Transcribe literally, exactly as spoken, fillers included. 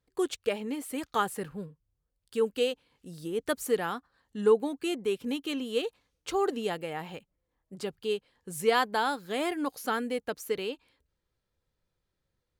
کچھ کہنے سے قاصر ہوں کیونکہ یہ تبصرہ لوگوں کے دیکھنے کے لیے چھوڑ دیا گیا ہے، جبکہ زیادہ غیر نقصان دہ تبصرے